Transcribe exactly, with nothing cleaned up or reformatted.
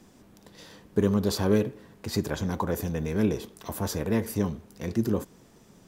Pero hemos de saber que si tras una corrección de niveles o fase de reacción el título